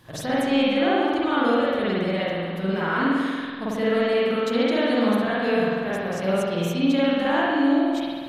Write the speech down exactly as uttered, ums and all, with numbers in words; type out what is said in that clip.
Stației de la ultima lor întrevedere a trecut un an, observările crucece au demonstrat că Krastoselski e sincer, dar nu